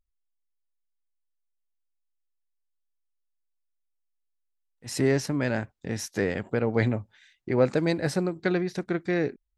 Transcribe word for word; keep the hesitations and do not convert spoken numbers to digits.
Sí, esa mera, este, pero bueno, igual también, esa nunca la he visto, creo que